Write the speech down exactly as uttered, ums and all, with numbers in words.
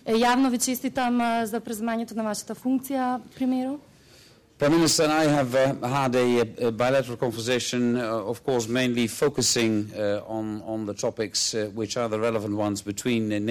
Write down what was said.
Явно ви честитам за преземањето на вашата функција, премиеру. Prime Minister and I have uh, had a, a bilateral conversation, uh, of course, mainly focusing uh, on, on the topics uh, which are the relevant ones between uh,